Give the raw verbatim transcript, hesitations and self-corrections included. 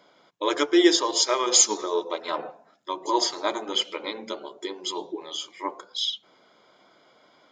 La capella s'alçava sobre el penyal, del qual s'anaren desprenent amb el temps algunes roques.